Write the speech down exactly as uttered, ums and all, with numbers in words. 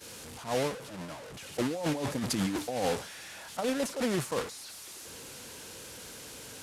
Power and knowledge. A warm welcome to you all. Ali, let's go to you first.